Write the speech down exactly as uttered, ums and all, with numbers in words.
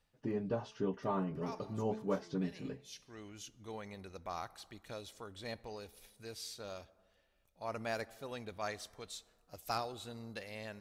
the industrial triangle of northwestern Italy. Screws going into the box because, for example, if this uh, automatic filling device puts a thousand